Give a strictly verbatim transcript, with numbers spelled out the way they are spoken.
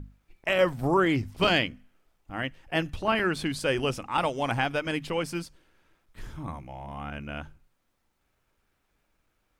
everything. All right? And players who say, listen, I don't want to have that many choices, come on.